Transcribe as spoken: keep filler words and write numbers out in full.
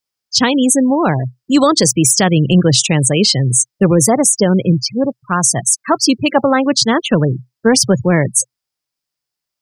Chinese and more. You won't just be studying English translations. The Rosetta Stone intuitive process helps you pick up a language naturally, first with words,